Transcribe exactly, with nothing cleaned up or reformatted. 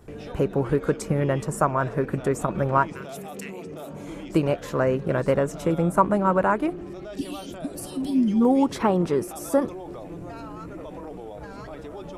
People who could turn into someone who could do something like then actually, you know, that is achieving something, I would argue. Law changes since